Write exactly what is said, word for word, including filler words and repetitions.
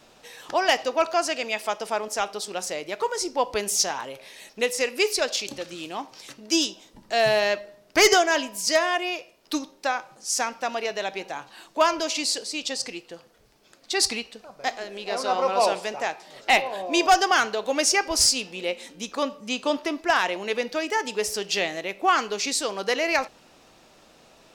Ho letto qualcosa che mi ha fatto fare un salto sulla sedia. Come si può pensare nel servizio al cittadino di eh, pedonalizzare tutta Santa Maria della Pietà? Quando ci so- sì, c'è scritto. C'è scritto, eh, mica so, me lo sono inventato. Eh, mi domando come sia possibile di, con, di contemplare un'eventualità di questo genere quando ci sono delle realtà